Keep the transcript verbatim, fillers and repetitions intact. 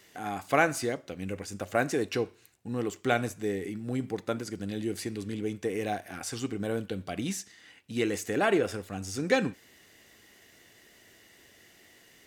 a Francia, también representa a Francia. De hecho, uno de los planes de, muy importantes que tenía el U F C en dos mil veinte era hacer su primer evento en París y el estelar iba a ser Francis Ngannou.